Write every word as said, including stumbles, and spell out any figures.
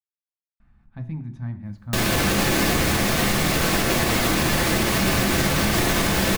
I think the time has come.